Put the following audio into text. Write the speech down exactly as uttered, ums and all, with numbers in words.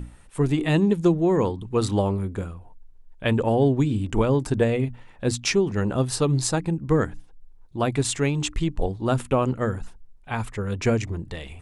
For the end of the world was long ago, and all we dwell today as children of some second birth, like a strange people left on earth after a judgment day.